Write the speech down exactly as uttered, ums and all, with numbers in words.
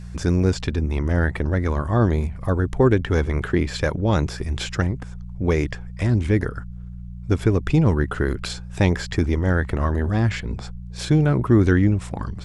enlisted in the American Regular Army are reported to have increased at once in strength, weight, and vigor. The Filipino recruits, thanks to the American Army rations, soon outgrew their uniforms.